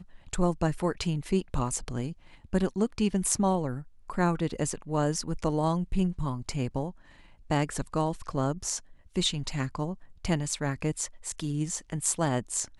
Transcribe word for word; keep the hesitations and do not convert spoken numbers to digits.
twelve by fourteen feet possibly, but it looked even smaller, crowded as it was with the long ping-pong table, bags of golf clubs, fishing tackle, tennis rackets, skis, and sleds.